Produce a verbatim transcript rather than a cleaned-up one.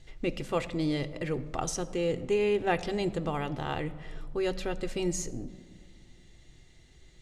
mycket forskning i Europa. Så att det, det är verkligen inte bara där. Och jag tror att det finns